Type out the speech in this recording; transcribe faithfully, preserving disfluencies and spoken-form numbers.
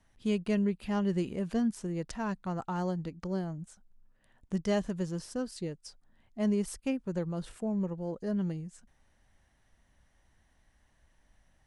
He again recounted the events of the attack on the island at Glenn's, the death of his associates, and the escape of their most formidable enemies.